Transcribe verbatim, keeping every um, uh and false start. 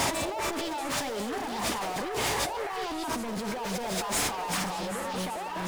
Ini Puding L C ini punya kalori, rendah lemak dan juga bebas kolesterol. Jadi masya Allah